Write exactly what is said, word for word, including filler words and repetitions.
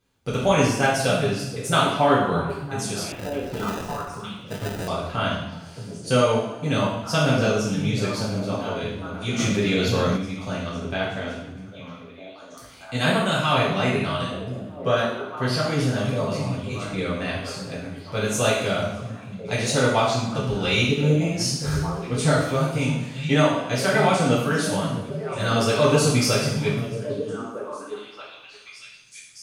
But the point is that stuff is it's not hard work, it's just not hard for me a lot of time. So, you know, sometimes I listen to music, sometimes I'll have a YouTube videos or a movie playing on in the background. And I don't know how I lighted on it, but for some reason I think I was on like H B O Max. And, but it's like uh, I just started watching the Blade movies, which are fucking. You know, I started watching the first one, and I was like, oh, this will be like some good.